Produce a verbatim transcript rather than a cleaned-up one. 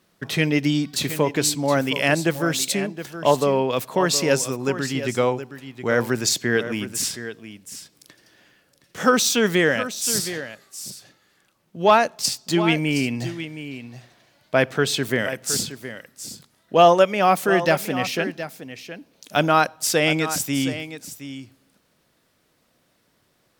opportunity to focus more on the end of verse two, although, of course, he has the liberty to go wherever the Spirit leads. Perseverance. What do we mean by perseverance? Well, let me offer a definition. I'm not saying it's the